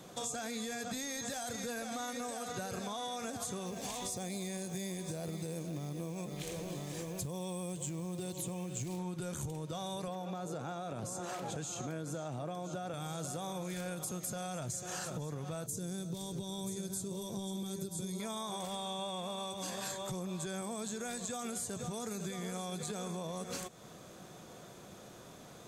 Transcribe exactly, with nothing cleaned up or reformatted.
سیدی درد منو درمان تو، سیدی درد منو تو، جود تو جود خدا را مظهر است، چشم زهرا در اعضای تو تر است، قربت بابای تو آمد بیاد، کنج حجر جان سپردی یا جواد.